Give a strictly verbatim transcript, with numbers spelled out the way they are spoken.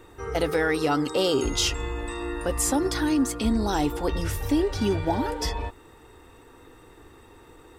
at a very young age. But sometimes in life, what you think you want